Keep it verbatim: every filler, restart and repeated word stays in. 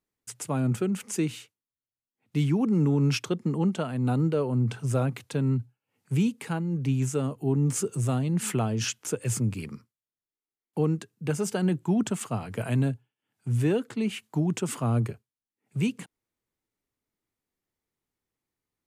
zweiundfünfzig. Die Juden nun stritten untereinander und sagten: Wie kann dieser uns sein Fleisch zu essen geben? Und das ist eine gute Frage, eine wirklich gute Frage. Wie kann